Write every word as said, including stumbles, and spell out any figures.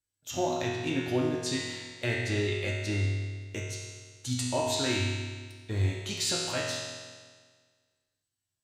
Jeg tror, at en af grundene til, at, øh, at, øh, at dit opslag øh, gik så bredt,